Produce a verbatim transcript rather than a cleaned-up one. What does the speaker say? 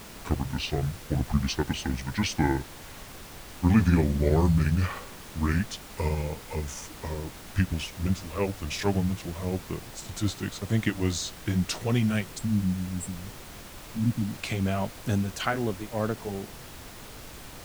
covered this on one of the previous episodes, but just the really the alarming rate uh, of uh, people's mental health and struggling mental health uh, statistics. I think it was in twenty nineteen it came out, and the title of the article